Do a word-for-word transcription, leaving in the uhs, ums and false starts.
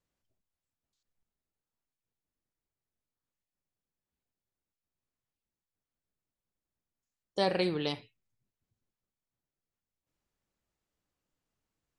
Terrible.